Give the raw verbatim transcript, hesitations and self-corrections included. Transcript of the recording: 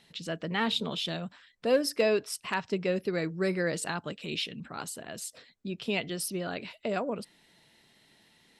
which is at the national show, those goats have to go through a rigorous application process. You can't just be like, hey, I want to